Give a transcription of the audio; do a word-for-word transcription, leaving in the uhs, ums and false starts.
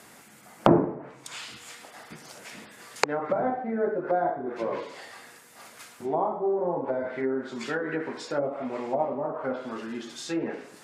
Now back here at the back of the boat, a lot going on back here and some very different stuff from what a lot of our customers are used to seeing.